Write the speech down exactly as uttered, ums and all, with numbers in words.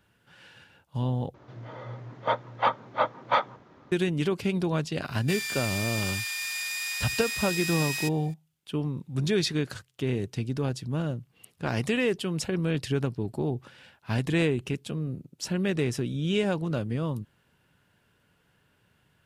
어, 들은 이렇게 행동하지 않을까 답답하기도 하고 좀 문제의식을 갖게 되기도 하지만 그 아이들의 좀 삶을 들여다보고 아이들의 이렇게 좀 삶에 대해서 이해하고 나면